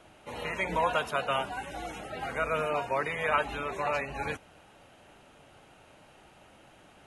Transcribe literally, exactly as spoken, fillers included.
Feeling बहुत अच्छा था। अगर बॉडी आज थोड़ा इंजरी